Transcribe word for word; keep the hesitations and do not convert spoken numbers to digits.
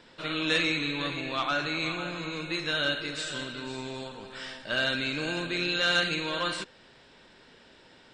الليل وهو عليم بذات الصدور آمنوا بالله ورسوله